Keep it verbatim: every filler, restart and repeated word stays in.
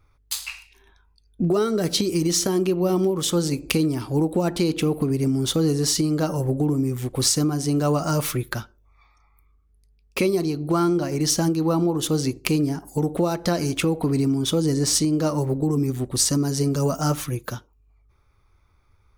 Ggwanga ki erisangibwamu olusozi Kenya olukwata ekyokubiri mu nsozi ezisinga obugulumivu ku ssemazinga wa Africa? Kenya ly'eggwanga erisangibwamu olusozi Kenya olukwata ekyokubiri mu nsozi ezisinga obugulumivu ku ssemazinga wa Africa.